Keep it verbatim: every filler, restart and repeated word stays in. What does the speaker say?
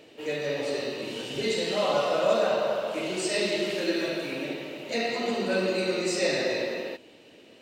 che abbiamo sentito. Invece no, la parola che tu senti tutte le mattine è appunto un bambino di seme.